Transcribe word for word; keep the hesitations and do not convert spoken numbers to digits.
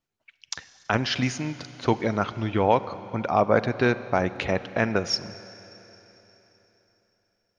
Anschließend zog er nach New York und arbeitete bei Cat Anderson.